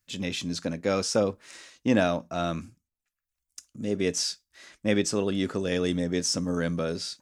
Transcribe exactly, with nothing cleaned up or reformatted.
imagination is going to go. So, you know, um, maybe it's maybe it's a little ukulele, maybe it's some marimbas,